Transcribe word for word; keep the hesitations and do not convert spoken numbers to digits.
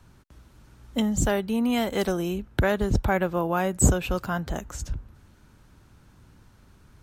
In Sardinia, Italy, bread is part of a wide social context.